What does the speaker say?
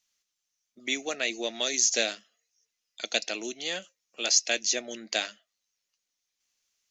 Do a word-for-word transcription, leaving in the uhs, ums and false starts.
Viu en aiguamolls de, a Catalunya, l'Estatge Montà.